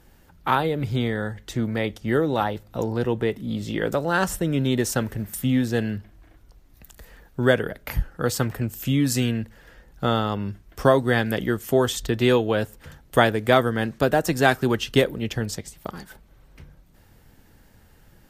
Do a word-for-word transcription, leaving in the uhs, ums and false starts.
I am here to make your life a little bit easier. The last thing you need is some confusing rhetoric or some confusing um, program that you're forced to deal with by the government, but that's exactly what you get when you turn sixty-five.